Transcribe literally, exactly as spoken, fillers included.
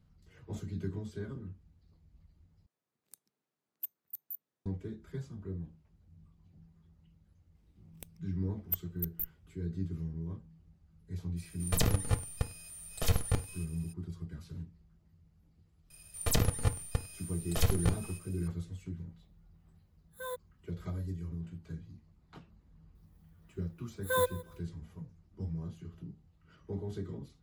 En ce qui te concerne, santé très simplement. Du moins pour ce que tu as dit devant moi, et sans discrimination devant beaucoup d'autres personnes. Tu voyais cela à peu près de la façon suivante. Tu as travaillé durement toute ta vie. Tu as tout sacrifié pour tes enfants, pour moi surtout. En conséquence,